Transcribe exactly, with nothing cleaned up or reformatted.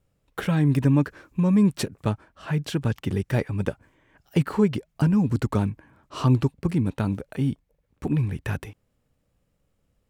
ꯀ꯭ꯔꯥꯏꯝꯒꯤꯗꯃꯛ ꯃꯃꯤꯡ ꯆꯠꯄ ꯍꯥꯏꯗ꯭ꯔꯕꯥꯗꯀꯤ ꯂꯩꯀꯥꯏ ꯑꯃꯗ ꯑꯩꯈꯣꯏꯒꯤ ꯑꯅꯧꯕ ꯗꯨꯀꯥꯟ ꯍꯥꯡꯗꯣꯛꯄꯒꯤ ꯃꯇꯥꯡꯗ ꯑꯩ ꯄꯨꯛꯅꯤꯡ ꯂꯩꯇꯥꯗꯦ꯫